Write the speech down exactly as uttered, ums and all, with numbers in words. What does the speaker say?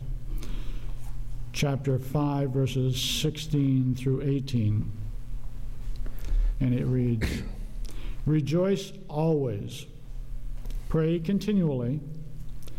chapter five, verses sixteen through eighteen. And it reads, "Rejoice always, pray continually,